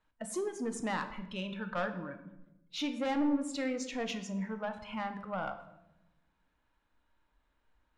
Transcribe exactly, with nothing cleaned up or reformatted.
As soon as Miss Mapp had gained her garden room, she examined the mysterious treasures in her left-hand glove.